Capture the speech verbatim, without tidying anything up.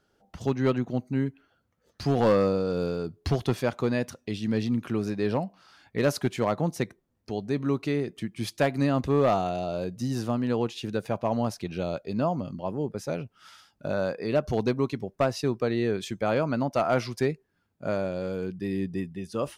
produire du contenu pour, euh, pour te faire connaître et j'imagine closer des gens. Et là, ce que tu racontes, c'est que pour débloquer, tu, tu stagnais un peu à dix, vingt mille euros de chiffre d'affaires par mois, ce qui est déjà énorme. Bravo au passage. Euh, et là, pour débloquer, pour passer au palier supérieur, maintenant, tu as ajouté euh, des, des, des offres